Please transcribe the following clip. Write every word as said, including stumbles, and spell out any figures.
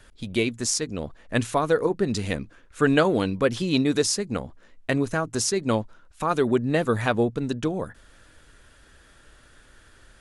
He gave the signal, and Father opened to him, for no one but he knew the signal, and without the signal, Father would never have opened the door.